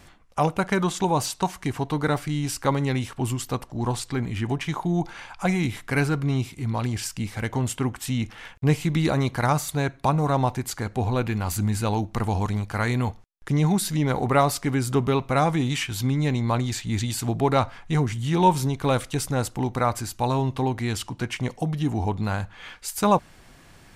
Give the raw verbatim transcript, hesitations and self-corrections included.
ale také doslova stovky fotografií zkamenělých pozůstatků rostlin i živočichů a jejich kresebných i malířských rekonstrukcí. Nechybí ani krásné panoramatické pohledy na zmizelou prvohorní krajinu. Knihu svými obrázky vyzdobil právě již zmíněný malíř Jiří Svoboda, jehož dílo vzniklé v těsné spolupráci s paleontologií je skutečně obdivuhodné. Zcela